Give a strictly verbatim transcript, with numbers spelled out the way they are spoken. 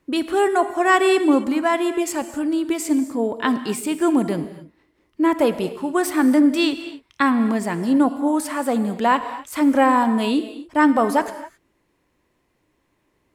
बेफोर नखरारि मोब्लिबारि बेसादफोरनि बेसेनखौ आं एसे गोमोदों, नाथाय बेखौबो सान्दों दि आं मोजाङै न'खौ साजायनोब्ला सांग्राङै रां बावजाख